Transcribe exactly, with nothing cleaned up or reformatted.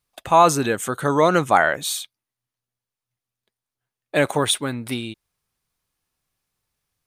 positive for coronavirus. And of course, when the